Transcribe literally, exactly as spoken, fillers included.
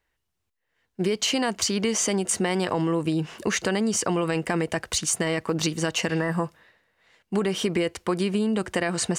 Většina třídy se nicméně omluví. Už to není s omluvenkami tak přísné jako dřív za Černého. Bude chybět podivín, do kterého jsme